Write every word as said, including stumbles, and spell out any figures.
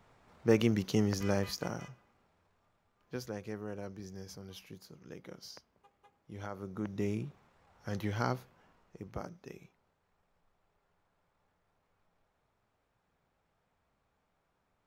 Begging became his lifestyle. Just like every other business on the streets of Lagos. You have a good day and you have a bad day.